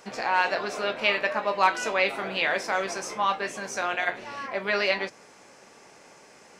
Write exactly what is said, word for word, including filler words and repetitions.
Uh, that was located a couple blocks away from here, so I was a small business owner. I really understood